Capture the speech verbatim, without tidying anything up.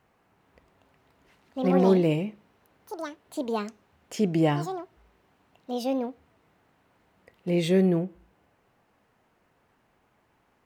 Les, les mollets. mollets. Tibia. Tibia. Tibia. Les genoux. Les genoux. Les genoux.